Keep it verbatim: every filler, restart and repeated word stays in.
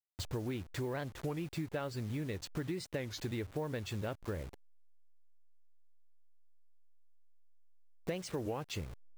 per week to around twenty-two thousand units produced thanks to the aforementioned upgrade. Thanks for watching.